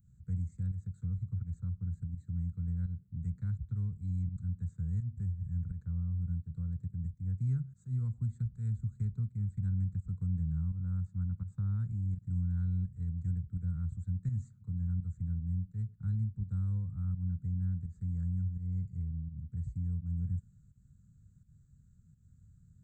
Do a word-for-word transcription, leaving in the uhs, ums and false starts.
periciales sexológicos realizados por el Servicio Médico Legal de Castro y antecedentes recabados durante toda la etapa investigativa, se llevó a juicio a este sujeto, quien finalmente fue condenado la semana pasada, y el tribunal eh, dio lectura a su sentencia, condenando finalmente al imputado a una pena de seis años de eh, presidio mayor en su